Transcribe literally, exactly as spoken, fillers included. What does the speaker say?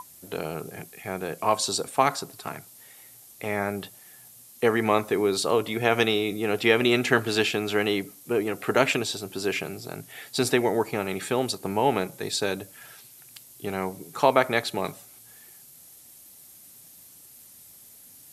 uh, had uh, offices at Fox at the time, and every month it was, oh, do you have any, you know, do you have any intern positions or any, you know, production assistant positions? And since they weren't working on any films at the moment, they said, you know, call back next month.